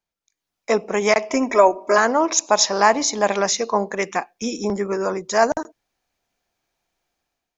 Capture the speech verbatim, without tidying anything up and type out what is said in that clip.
El projecte inclou plànols parcel·laris i la relació concreta i individualitzada.